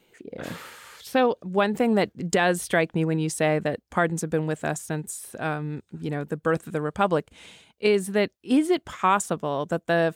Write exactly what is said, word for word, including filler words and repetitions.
Yeah. So one thing that does strike me when you say that pardons have been with us since, um, you know, the birth of the Republic is that is it possible that the